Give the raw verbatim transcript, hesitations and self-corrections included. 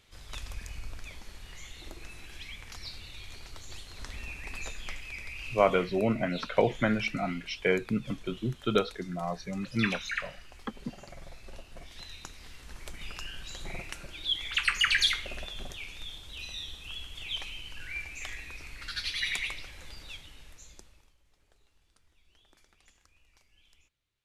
war der Sohn eines kaufmännischen Angestellten und besuchte das Gymnasium in Moskau.